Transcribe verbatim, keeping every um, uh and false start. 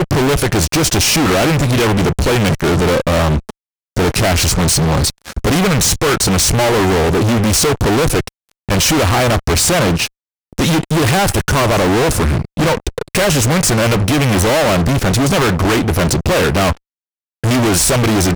prolific as just a shooter. I didn't think he'd ever be the playmaker that a, um, that a Cassius Winston was. But even in spurts in a smaller role, that he would be so prolific and shoot a high enough percentage that you you have to carve out a role for him. You know, Cassius Winston ended up giving his all on defense. He was never a great defensive player. Now, he was somebody as a